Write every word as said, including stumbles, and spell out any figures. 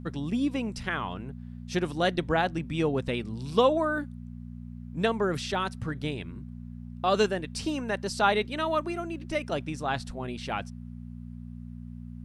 leaving town should have led to Bradley Beal with a lower number of shots per game, other than a team that decided, you know what, we don't need to take like these last twenty shots.